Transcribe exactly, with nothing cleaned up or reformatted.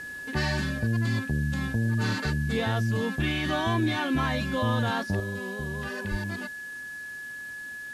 que ha sufrido mi alma y corazón.